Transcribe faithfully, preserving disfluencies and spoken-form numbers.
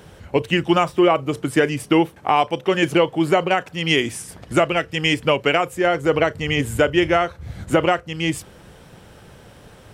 od kilkunastu lat do specjalistów, a pod koniec roku zabraknie miejsc. Zabraknie miejsc na operacjach, zabraknie miejsc w zabiegach, zabraknie miejsc